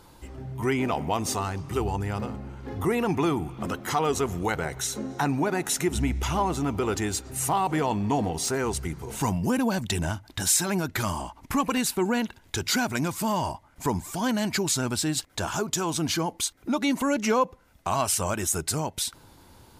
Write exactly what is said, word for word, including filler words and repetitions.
Green on one side, blue on the other. Green and blue are the colors of WebEx. And WebEx gives me powers and abilities far beyond normal salespeople. From where to have dinner to selling a car, properties for rent to travelling afar. From financial services to hotels and shops, looking for a job, our side is the tops.